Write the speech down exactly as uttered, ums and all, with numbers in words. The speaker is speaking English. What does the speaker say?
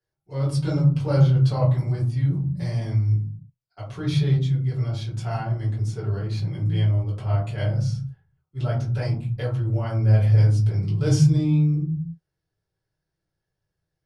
Well, it's been a pleasure talking with you, and I appreciate you giving us your time and consideration and being on the podcast. We'd like to thank everyone that has been listening